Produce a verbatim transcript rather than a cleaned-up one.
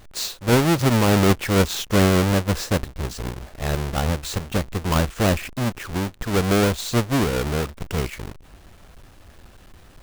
There is in my nature a strain of asceticism, and I have subjected my flesh each week to a more severe mortification.